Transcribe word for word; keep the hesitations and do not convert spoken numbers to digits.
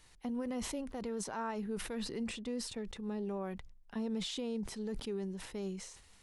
And when I think that it was I who first introduced her to my Lord, I am ashamed to look you in the face.